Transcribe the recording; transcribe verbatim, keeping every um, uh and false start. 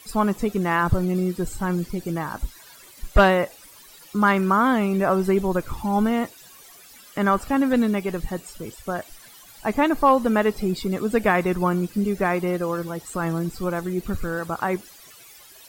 just want to take a nap. I'm going to use this time to take a nap. But my mind, I was able to calm it, and I was kind of in a negative headspace, but I kind of followed the meditation. It was a guided one. You can do guided or like silence, whatever you prefer, but I